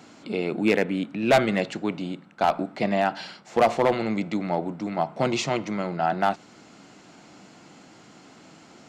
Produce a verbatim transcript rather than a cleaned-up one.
u yɛrɛ bi laminɛ cogo di ka u kɛnɛya fura fɔlɔ minnu bi d'u ma u b'u d'u ma condition jumɛnw na n'a